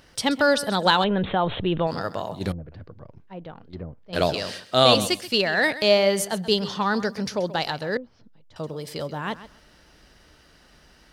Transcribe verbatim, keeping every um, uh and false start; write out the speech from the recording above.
tempers and allowing themselves to be vulnerable. You don't have a temper problem. I don't. You don't. Thank at all. you. Um, Basic fear is of being harmed or controlled by others. I totally feel that.